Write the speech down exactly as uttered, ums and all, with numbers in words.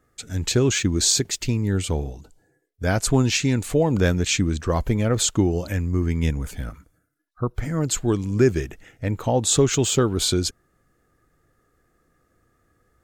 until she was sixteen years old. That's when she informed them that she was dropping out of school and moving in with him. Her parents were livid and called social services.